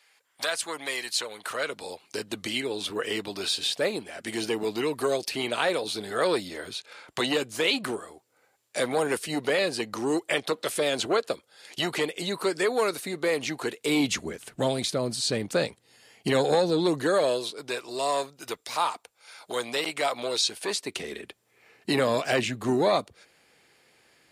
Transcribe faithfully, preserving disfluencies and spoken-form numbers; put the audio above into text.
That's what made it so incredible that the Beatles were able to sustain that, because they were little girl teen idols in the early years, but yet they grew. And one of the few bands that grew and took the fans with them. You can, you could, they were one of the few bands you could age with. Rolling Stones, the same thing. You know, all the little girls that loved the pop, when they got more sophisticated, you know, as you grew up,